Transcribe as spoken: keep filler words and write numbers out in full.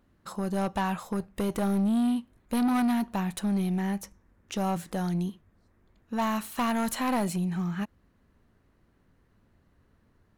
خدا بر خود بدانی، بماند بر تو نعمت جاودانی. و فراتر از اینها